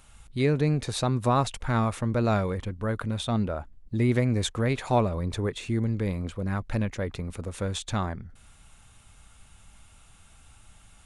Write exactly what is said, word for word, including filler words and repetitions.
Yielding to some vast power from below, it had broken asunder, leaving this great hollow into which human beings were now penetrating for the first time.